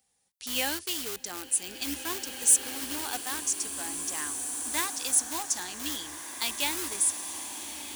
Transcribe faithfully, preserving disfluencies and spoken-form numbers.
P O V, you're dancing in front of the school you're about to burn down. That is what I mean. Again, this